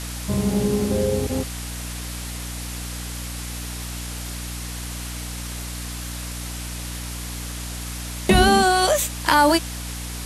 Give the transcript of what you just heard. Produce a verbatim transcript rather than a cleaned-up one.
Truth, are we